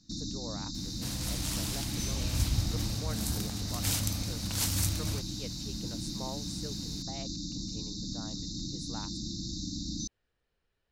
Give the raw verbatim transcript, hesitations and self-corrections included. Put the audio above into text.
the door after him, and when left alone, looked mournfully at the bottom of the purse, from which he had taken a small silken bag containing the diamond, his last